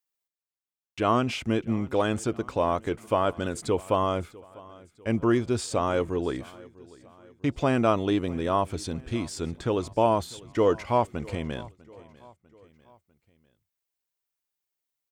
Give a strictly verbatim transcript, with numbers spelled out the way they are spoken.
John Schmitten glanced at the clock at five minutes till five and breathed a sigh of relief. He planned on leaving the office in peace until his boss, George Hoffman, came in.